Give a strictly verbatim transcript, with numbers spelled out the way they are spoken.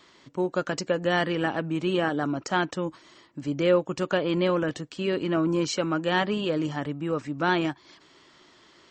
puka katika gari la abiria la matatu. Video kutoka eneo la tukio inaonyesha magari yaliharibiwa vibaya.